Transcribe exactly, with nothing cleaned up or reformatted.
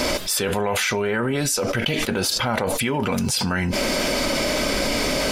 Several offshore areas are protected as part of Fiordlands Marine.